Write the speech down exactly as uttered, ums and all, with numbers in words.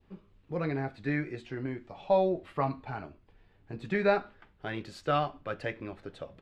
what I'm going to have to do is to remove the whole front panel. And to do that, I need to start by taking off the top.